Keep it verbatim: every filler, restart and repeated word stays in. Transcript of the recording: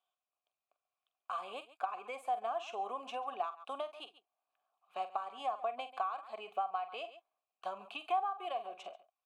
આ એક કાયદેસરના શોરૂમ જેવું લાગતું નથી. વેપારી આપણને કાર ખરીદવા માટે ધમકી કેમ આપી રહ્યો છે?